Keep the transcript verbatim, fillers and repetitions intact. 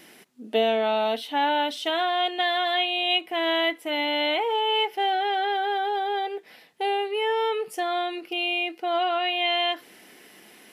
Berosh Hashanah yikatevon, Uv Yom Tom Kippur